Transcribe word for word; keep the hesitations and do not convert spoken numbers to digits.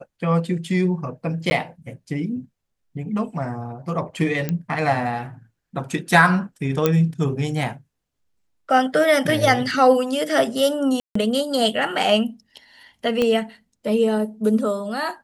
cho chiêu chiêu hợp tâm trạng giải trí. Những lúc mà tôi đọc truyện hay là đọc truyện tranh thì tôi thường nghe nhạc Còn tôi là tôi dành để hầu như thời gian nhiều để nghe nhạc lắm bạn. Tại vì tại vì ờ, bình thường á